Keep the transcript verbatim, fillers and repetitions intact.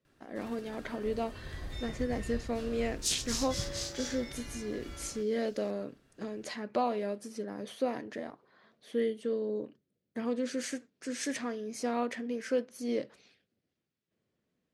然后你要考虑到哪些哪些方面，然后就是自己企业的嗯财报也要自己来算，这样，所以就然后就是市就市场营销、产品设计，